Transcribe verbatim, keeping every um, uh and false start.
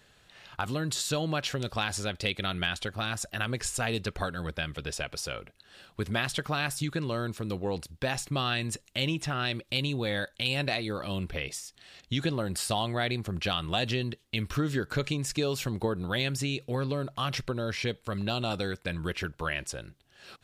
I've learned so much from the classes I've taken on Masterclass, and I'm excited to partner with them for this episode. With Masterclass, you can learn from the world's best minds anytime, anywhere, and at your own pace. You can learn songwriting from John Legend, improve your cooking skills from Gordon Ramsay, or learn entrepreneurship from none other than Richard Branson.